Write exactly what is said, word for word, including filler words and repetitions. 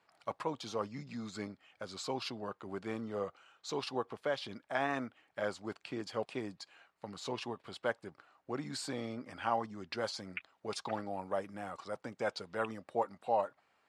approaches are you using as a social worker within your social work profession, and as with kids, help kids from a social work perspective? What are you seeing and how are you addressing what's going on right now? Because I think that's a very important part